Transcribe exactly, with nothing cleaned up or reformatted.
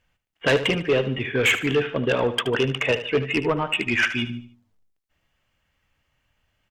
Seitdem werden die Hörspiele von der Autorin Catherine Fibonacci geschrieben.